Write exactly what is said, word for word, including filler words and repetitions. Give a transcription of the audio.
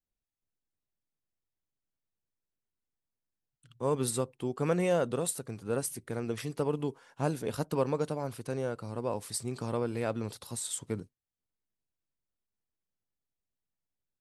اه بالظبط. وكمان هي دراستك، انت درست الكلام ده، مش انت برضو هل في- خدت برمجة طبعا في تانية كهرباء او في سنين كهرباء اللي هي قبل ما تتخصص وكده؟